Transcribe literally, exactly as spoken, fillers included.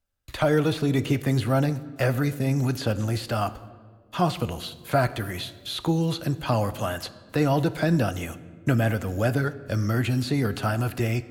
Tirelessly to keep things running, everything would suddenly stop. Hospitals, factories, schools, and power plants, they all depend on you. No matter the weather, emergency, or time of day,